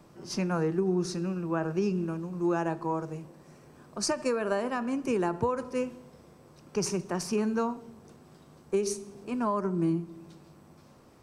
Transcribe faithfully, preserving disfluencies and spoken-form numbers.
lleno de luz, en un lugar digno, en un lugar acorde. O sea que verdaderamente el aporte que se está haciendo es enorme.